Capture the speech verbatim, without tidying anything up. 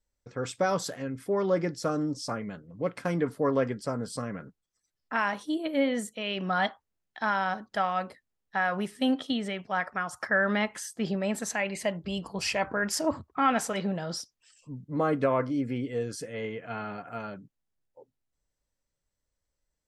with her spouse and four-legged son, Simon. What kind of four-legged son is Simon? Uh, he is a mutt uh, dog. Uh, we think he's a black mouse cur mix. The Humane Society said Beagle Shepherd, so honestly, who knows? My dog, Evie, is a... Uh, uh,